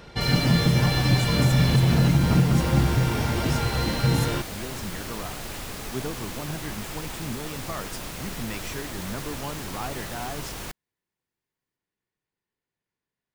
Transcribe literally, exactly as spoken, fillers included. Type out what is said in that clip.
With over one hundred twenty-two million parts, you can make sure your number one ride or dies